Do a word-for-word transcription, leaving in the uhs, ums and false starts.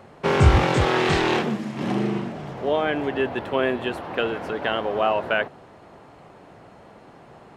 One, we did the twins just because it's a kind of a wow effect.